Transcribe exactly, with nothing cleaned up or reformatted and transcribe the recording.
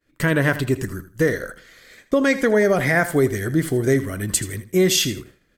kind of have to get the group there. They'll make their way about halfway there before they run into an issue.